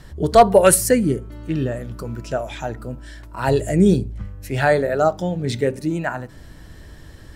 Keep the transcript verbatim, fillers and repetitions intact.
وطبعوا السيء إلا إنكم بتلاقوا حالكم علقانين في هاي العلاقة ومش قادرين على